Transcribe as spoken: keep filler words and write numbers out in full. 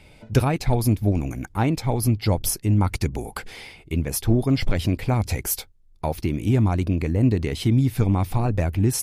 dreitausend Wohnungen, tausend Jobs in Magdeburg. Investoren sprechen Klartext. Auf dem ehemaligen Gelände der Chemiefirma Fahlberg-List